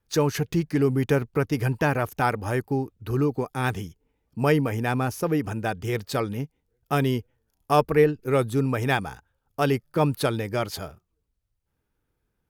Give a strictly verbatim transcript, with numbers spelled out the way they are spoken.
चौँसट्ठी kilometre प्रतिघन्टा रफ्तार भएको धुलोको आँधी मई महिनामा सबैभन्दा धेर चल्ने अनि अप्रेल र जुन महिनामा अलिक कम चल्ने गर्छ।